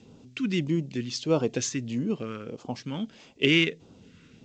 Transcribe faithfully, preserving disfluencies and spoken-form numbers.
Tout début de l'histoire est assez dur, heu, franchement et